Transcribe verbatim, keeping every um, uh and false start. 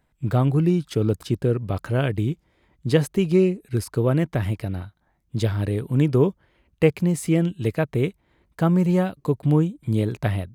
ᱜᱟᱝᱜᱩᱞᱤ ᱪᱚᱞᱚᱛ ᱪᱤᱛᱟᱹᱨ ᱵᱟᱠᱷᱨᱟ ᱟᱹᱰᱤ ᱡᱟᱹᱥᱛᱤᱜᱮ ᱨᱟᱹᱥᱠᱟᱹᱣᱟᱱᱮ ᱛᱟᱦᱮᱸ ᱠᱟᱱᱟ, ᱡᱟᱦᱟᱸᱨᱮ ᱩᱱᱤ ᱫᱚ ᱴᱮᱠᱱᱤᱥᱤᱭᱟᱱ ᱞᱮᱠᱟᱛᱮ ᱠᱟᱹᱢᱤ ᱨᱮᱭᱟᱜ ᱠᱩᱠᱢᱩᱭ ᱧᱮᱞ ᱛᱟᱦᱮᱸᱫ ᱾